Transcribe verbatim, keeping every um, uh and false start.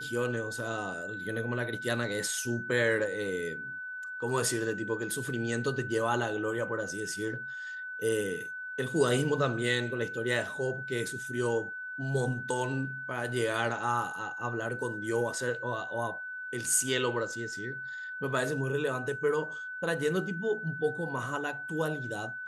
religiones, o sea, religiones como la cristiana, que es súper, eh, ¿cómo decirte? Tipo que el sufrimiento te lleva a la gloria, por así decir. Eh, el judaísmo también, con la historia de Job, que sufrió un montón para llegar a, a- a hablar con Dios, o a hacer, o a, o a el cielo, por así decir. Me parece muy relevante, pero trayendo tipo un poco más a la actualidad.